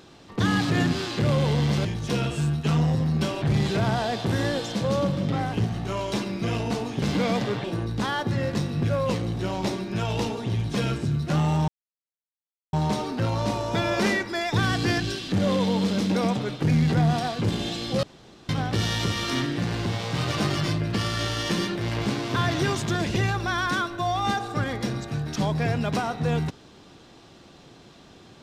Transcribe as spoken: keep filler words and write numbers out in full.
I didn't know, you just don't know me like this. Oh my, you don't know, you don't know. I didn't know, you don't know, you just don't know. Believe me, I didn't know that love could be like this. Oh my, I used to hear my boyfriends talking about their